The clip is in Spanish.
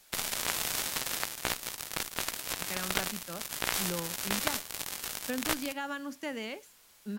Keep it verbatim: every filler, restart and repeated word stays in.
que era un ratito, lo limpiaba. Pero entonces llegaban ustedes,